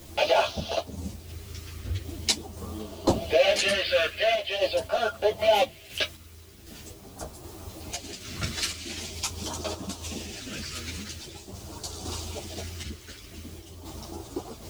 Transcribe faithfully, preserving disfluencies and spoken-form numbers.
Dan Jason, Dan Jason, Kirk, pick me up.